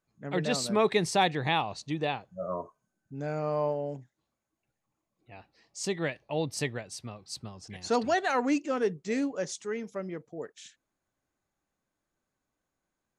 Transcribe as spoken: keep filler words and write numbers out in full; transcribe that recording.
Never or just smoke inside your house. Do that. No. No. Yeah. Cigarette, old cigarette smoke smells nasty. So when are we going to do a stream from your porch?